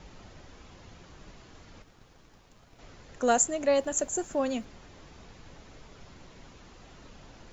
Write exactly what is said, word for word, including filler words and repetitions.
классно играет на саксофоне